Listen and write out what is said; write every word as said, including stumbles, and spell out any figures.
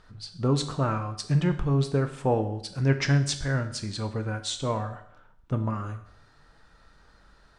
Those clouds interpose their folds and their transparencies over that star, the mind.